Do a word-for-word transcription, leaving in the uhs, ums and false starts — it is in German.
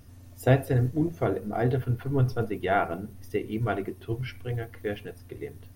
Seit seinem Unfall im Alter von fünfundzwanzig Jahren ist der ehemalige Turmspringer querschnittsgelähmt.